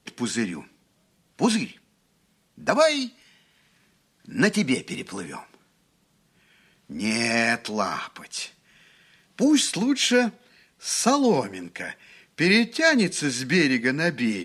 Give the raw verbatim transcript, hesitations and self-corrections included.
к пузырю. Пузырь, давай на тебе переплывем. Нет, Лапоть, пусть лучше соломинка перетянется с берега на берег.